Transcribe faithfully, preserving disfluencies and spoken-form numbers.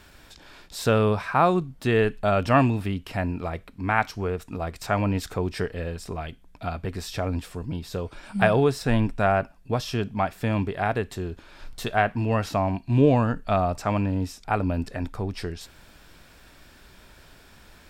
So how did uh, genre movie can like match with like Taiwanese culture is like uh, biggest challenge for me. So mm. I always think that what should my film be added to to add more some more uh, Taiwanese element and cultures.